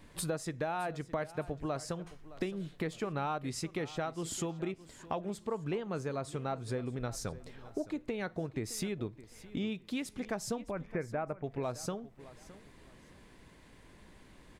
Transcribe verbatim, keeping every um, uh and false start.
da cidade, parte da população tem questionado e se queixado sobre alguns problemas relacionados à iluminação. O que tem acontecido e que explicação pode ser dada à população?